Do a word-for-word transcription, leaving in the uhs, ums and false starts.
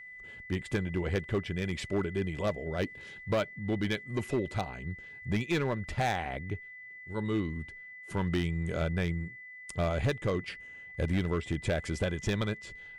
be extended to a head coach in any sport at any level, right? But will be the full time. The interim tag removed from being uh, named uh, head coach at the University of Texas, that it's imminent.